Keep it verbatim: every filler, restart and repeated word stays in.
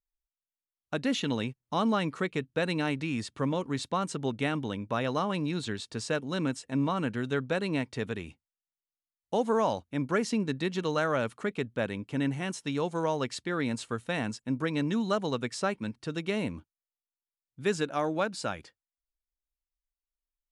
Additionally, online cricket betting I Ds promote responsible gambling by allowing users to set limits and monitor their betting activity. Overall, embracing the digital era of cricket betting can enhance the overall experience for fans and bring a new level of excitement to the game. Visit our website.